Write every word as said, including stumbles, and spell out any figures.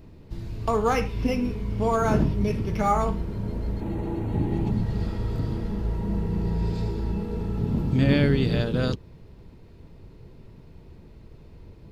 All right, sing for us, Mister Carl. Mary had a